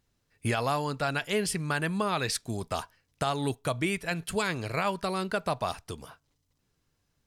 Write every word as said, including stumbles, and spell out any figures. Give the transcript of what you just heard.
Ja lauantaina ensimmäinen maaliskuuta Tallukka Beat and Twang Rautalanka-tapahtuma.